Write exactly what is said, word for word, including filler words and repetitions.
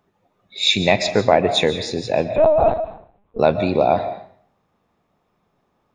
She next provided services at Villa La Villa.